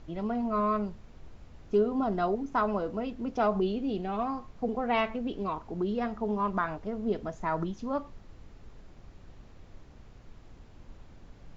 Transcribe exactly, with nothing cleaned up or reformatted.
thì nó mới ngon. Chứ mà nấu xong rồi mới mới cho bí thì nó không có ra cái vị ngọt của bí, ăn không ngon bằng cái việc mà xào bí trước.